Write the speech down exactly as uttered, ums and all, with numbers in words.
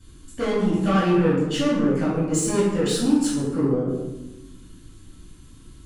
Then he thought he heard the children coming to see if their sweets were cool.